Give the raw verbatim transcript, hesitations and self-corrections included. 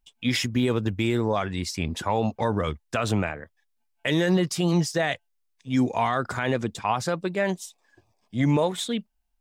you should be able to beat a lot of these teams, home or road, doesn't matter. And then the teams that you are kind of a toss-up against, you mostly